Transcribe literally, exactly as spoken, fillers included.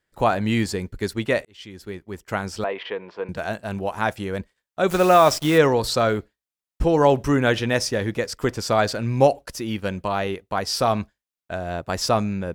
quite amusing because we get issues with, with translations and uh, and what have you. And over the last year or so, poor old Bruno Genesio, who gets criticised and mocked even by by some uh, by some uh,